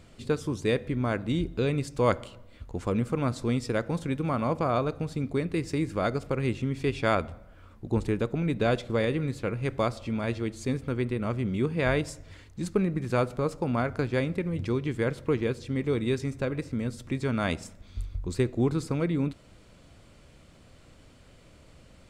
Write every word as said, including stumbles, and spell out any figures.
da SUSEP Marli Anistock. Conforme informações, será construída uma nova ala com cinquenta e seis vagas para o regime fechado. O Conselho da Comunidade, que vai administrar o repasse de mais de oitocentos e noventa e nove mil reais disponibilizados pelas comarcas, já intermediou diversos projetos de melhorias em estabelecimentos prisionais. Os recursos são oriundos